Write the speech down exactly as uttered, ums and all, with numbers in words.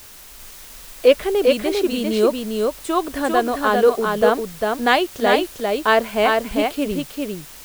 এখানে বিদেশি বিনিয়োগ, বিনিয়োগ, চোখ ধাঁধানো আলো উদ্দাম, উদ্দাম, নাইট লাইফ, লাইফ আর হ্যাঁ ভিখেরি।